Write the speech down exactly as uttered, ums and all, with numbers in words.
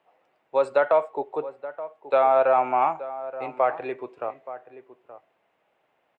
was that of Kukkutarama in Pataliputra.